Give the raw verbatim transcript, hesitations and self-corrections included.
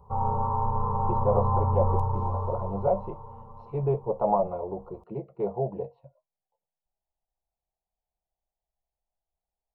Після розкриття підпільних організацій сліди отамана Луки Клітки губляться.